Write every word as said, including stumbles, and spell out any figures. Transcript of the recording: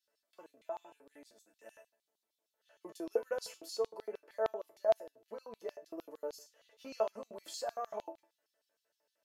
but in God who raises the dead, who delivered us from so great a peril of death, and will yet deliver us, he on whom we've set our hope.